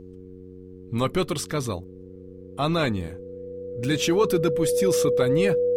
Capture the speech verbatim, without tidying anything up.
Но Петр сказал: «Анания, для чего ты допустил сатане